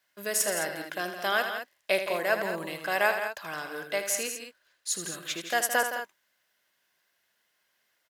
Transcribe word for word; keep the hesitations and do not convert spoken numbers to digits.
वेसणाधिक्रांतांत एकोड्या भोंवडेकारांक थळाव्यो टॅक्सी सुरक्षीत आसतात?